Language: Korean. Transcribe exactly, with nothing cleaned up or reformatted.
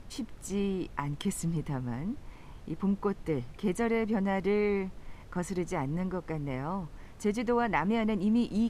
쉽지 않겠습니다만 이 봄꽃들 계절의 변화를 거스르지 않는 것 같네요. 제주도와 남해안은 이미 이